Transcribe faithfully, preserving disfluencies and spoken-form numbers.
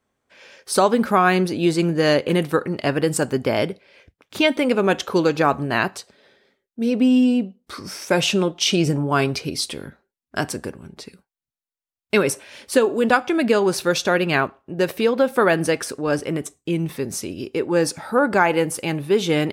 Solving crimes using the inadvertent evidence of the dead. Can't think of a much cooler job than that. Maybe professional cheese and wine taster. That's a good one too. Anyways, so when Doctor McGill was first starting out, the field of forensics was in its infancy. It was her guidance and vision